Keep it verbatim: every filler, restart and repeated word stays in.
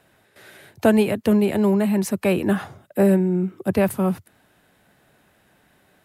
donere, donere nogle af hans organer. Øhm, og derfor